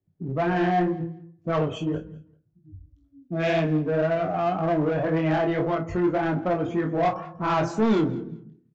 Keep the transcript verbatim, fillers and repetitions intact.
divine fellowship. And uh, I don't really have any idea what true divine fellowship was. I assume